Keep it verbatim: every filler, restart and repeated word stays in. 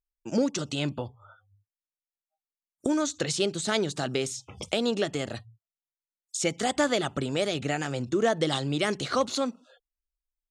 mucho tiempo. Unos trescientos años tal vez, en Inglaterra. Se trata de la primera y gran aventura del almirante Hobson